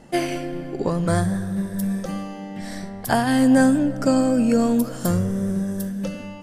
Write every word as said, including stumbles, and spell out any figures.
我们爱能够永恒。